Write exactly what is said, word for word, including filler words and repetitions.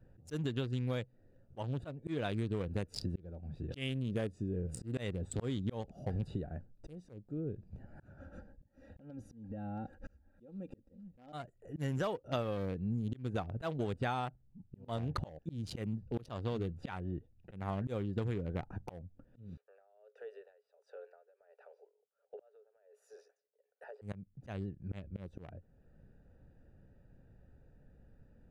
真的就是因为网络上越来越多人在吃这个东西 ，Jenny 在吃这个之类的，所以又红起来。Tastes so good. You make it. 啊，你知道呃，你一定不知道，但我家门口以前我小时候的假日，可能好像六日都会有一个阿公，嗯，然后推着一台小车，然后在卖糖葫芦。我爸说他卖了四十几年，他现在假日没有没有出来。